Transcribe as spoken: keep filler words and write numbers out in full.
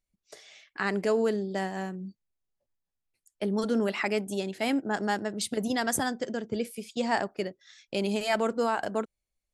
عن جو المدن والحاجات دي، يعني فاهم، ما ما مش مدينة مثلا تقدر تلف فيها او كده. يعني هي برضو برضو